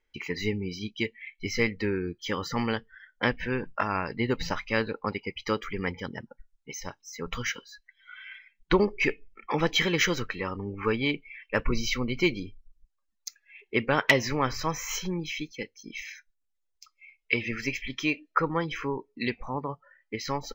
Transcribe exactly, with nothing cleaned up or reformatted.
c'est que la deuxième musique, c'est celle de qui ressemble un peu à Dead Ops Arcade en décapitant tous les mannequins de la map. Mais ça, c'est autre chose. Donc, on va tirer les choses au clair. Donc, vous voyez la position des Teddy. Eh ben, elles ont un sens significatif. Et je vais vous expliquer comment il faut les prendre, les sens